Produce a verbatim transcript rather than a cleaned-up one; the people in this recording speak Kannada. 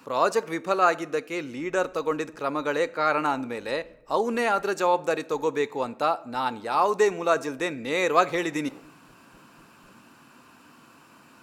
ಪ್ರಾಜೆಕ್ಟ್ ವಿಫಲ ಆಗಿದ್ದಕ್ಕೆ ಲೀಡರ್ ತಗೊಂಡಿದ್ ಕ್ರಮಗಳೇ ಕಾರಣ ಅಂದ್ಮೇಲೆ ಅವನೇ ಅದ್ರ ಜವಾಬ್ದಾರಿ ತಗೋಬೇಕು ಅಂತ ನಾನ್ ಯಾವ್ದೇ ಮುಲಾಜಿಲ್ದೆ ನೇರವಾಗಿ ಹೇಳಿದೀನಿ.